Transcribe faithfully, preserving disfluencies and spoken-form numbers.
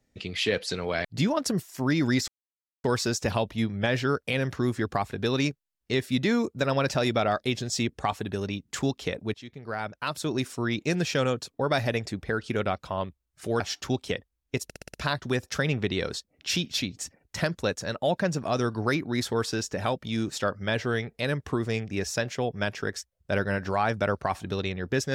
sinking ships in a way. Do you want some free resources to help you measure and improve your profitability? If you do, then I want to tell you about our Agency Profitability Toolkit, which you can grab absolutely free in the show notes or by heading to parakeeto.com forward slash toolkit. It's packed with training videos, cheat sheets, templates, and all kinds of other great resources to help you start measuring and improving the essential metrics that are going to drive better profitability in your business.